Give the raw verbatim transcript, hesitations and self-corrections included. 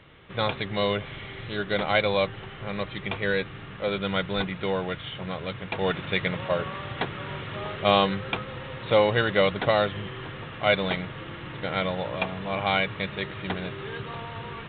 agnostic mode. You're going to idle up. I don't know if you can hear it other than my blendy door, which I'm not looking forward to taking apart. Um, so here we go. The car's idling. It's going to idle uh, a lot high. It's going to take a few minutes.